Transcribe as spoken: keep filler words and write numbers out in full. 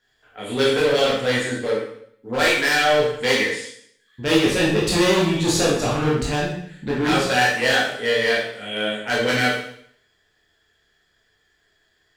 I've lived in a lot of places, but right now, Vegas. Vegas, and today you just said it's one hundred ten degrees? How's that? Yeah, yeah, yeah. Uh, I went up